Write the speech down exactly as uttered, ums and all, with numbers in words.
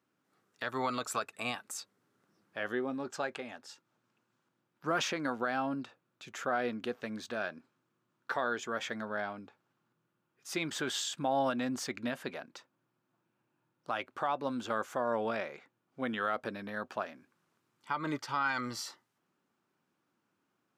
Everyone looks like ants. Everyone looks like ants. Rushing around to try and get things done. Cars rushing around. It seems so small and insignificant. Like problems are far away when you're up in an airplane. How many times